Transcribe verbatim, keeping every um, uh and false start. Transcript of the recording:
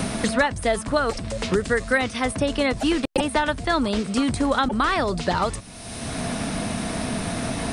His rep says, quote, Rupert Grint has taken a few days out of filming due to a mild bout